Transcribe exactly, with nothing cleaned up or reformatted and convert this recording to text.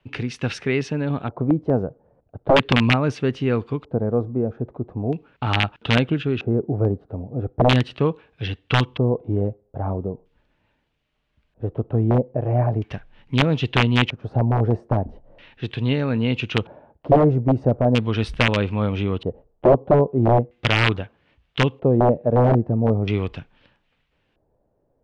Krista vzkrieseného ako víťaza. A to je to malé svetielko, ktoré rozbíja všetku tmu a to najkľúčovejšie je uveriť tomu, že prijať to, že toto je pravdou. Že toto je realita. Nie len, že to je niečo, čo sa môže stať. Že to nie je len niečo, čo kiež by sa, Pane Bože, stalo aj v mojom živote. Toto je pravda. Toto je realita môjho života.